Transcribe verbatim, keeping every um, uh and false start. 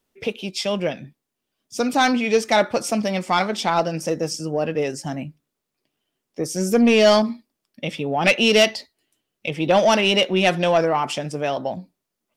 picky children. Sometimes you just got to put something in front of a child and say, this is what it is, honey. This is the meal. If you want to eat it, if you don't want to eat it, we have no other options available.